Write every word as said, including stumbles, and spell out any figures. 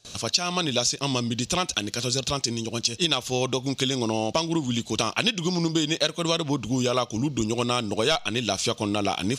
afa caman ni lase an ma midi trente ani quatorze heures trente ni ɲɔgɔn cɛ i n'a fɔ dɔgɔkun kelen kɔnɔ pankuru wuli ko tan ani dugu minnu bɛ ni air Côte d'Ivoire b'o dugu yala k'olu don ɲɔgɔn na nɔgɔya ani lafiya kɔnɔna la ani